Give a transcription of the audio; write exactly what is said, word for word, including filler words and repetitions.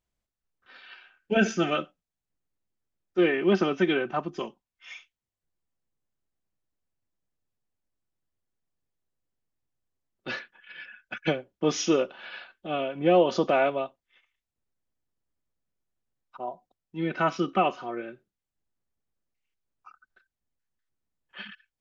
为什么？对，为什么这个人他不走？不是，呃，你要我说答案吗？好，因为他是稻草人。